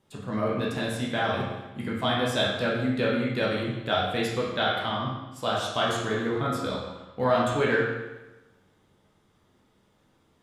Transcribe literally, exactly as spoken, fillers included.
to promote in the Tennessee Valley, you can find us at w w w dot facebook dot com slash spice radio huntsville or on Twitter